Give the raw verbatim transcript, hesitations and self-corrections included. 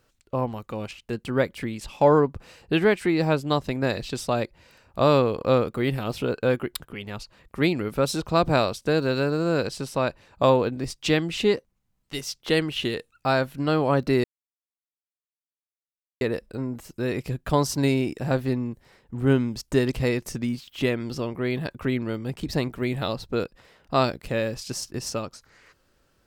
Oh my gosh, the directory is horrible. The directory has nothing there. It's just like, oh, uh, greenhouse, uh, gre greenhouse, green room versus clubhouse. Da, da, da, da, da. It's just like, oh, and this gem shit, this gem shit. I have no idea. Get it, and they constantly having rooms dedicated to these gems on green green room. I keep saying greenhouse, but I don't care. It's just it sucks.